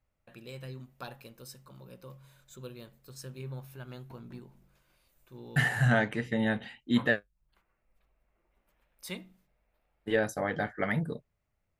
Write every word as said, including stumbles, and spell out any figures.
pileta y un parque, entonces como que todo súper bien. Entonces vimos flamenco en vivo. ¿Tú, Qué genial. ¿Y te sí? llevas a bailar flamenco?